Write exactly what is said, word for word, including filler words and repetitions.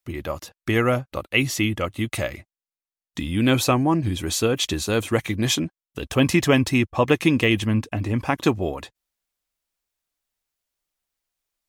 w w w dot bera dot a c dot u k. Do you know someone whose research deserves recognition? The twenty twenty Public Engagement and Impact Award.